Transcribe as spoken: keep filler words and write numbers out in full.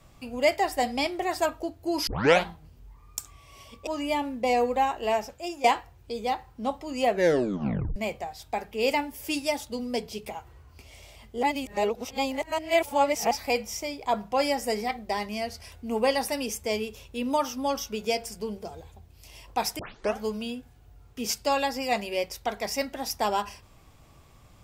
figuretes de membres del Ku Klux Klan. Podien veure les... Ella, ella no podia veure netes, perquè eren filles d'un mexicà. La nit de l'Ocusiana de Nerfoves, Hensey, ampolles de Jack Daniels, novel·les de misteri i molts, molts bitllets d'un dòlar. Pastilles per dormir, pistoles i ganivets, perquè sempre estava